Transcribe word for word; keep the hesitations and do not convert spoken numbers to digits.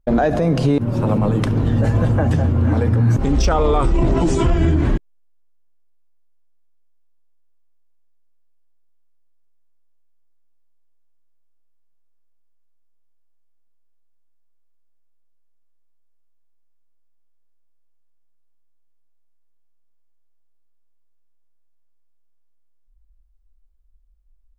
And I think he... Assalamualaikum. Alaikum. Inshallah.